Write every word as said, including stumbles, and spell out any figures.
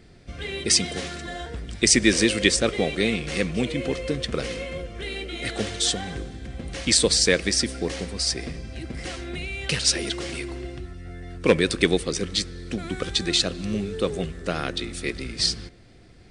Esse encontro, esse desejo de estar com alguém é muito importante para mim. É como um sonho. E só serve se for com você. Quer sair comigo? Prometo que vou fazer de tudo para te deixar muito à vontade e feliz.